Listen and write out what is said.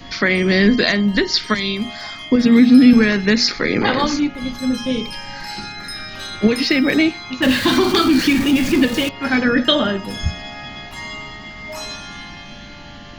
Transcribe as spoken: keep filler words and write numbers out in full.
frame is, and this frame was originally where this frame is. How long do you think it's gonna take? What'd you say, Brittany? I said, how long do you think it's gonna take for her to realize it?